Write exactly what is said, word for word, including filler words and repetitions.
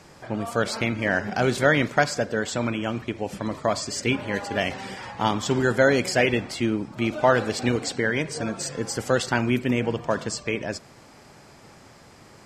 When we first came here, I was very impressed that there are so many young people from across the state here today. Um, so we were very excited to be part of this new experience, and it's it's the first time we've been able to participate as